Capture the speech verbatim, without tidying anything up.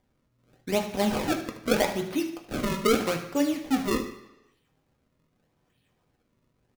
Leur principe thérapeutique peut être connectisé.